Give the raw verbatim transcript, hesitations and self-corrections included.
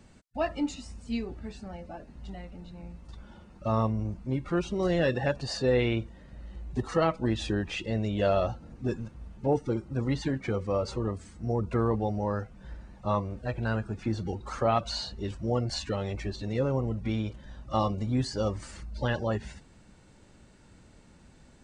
What interests you personally about genetic engineering? Um, me personally, I'd have to say the crop research and the, uh, the both the, the research of uh, sort of more durable, more um, economically feasible crops is one strong interest, and the other one would be um, the use of plant life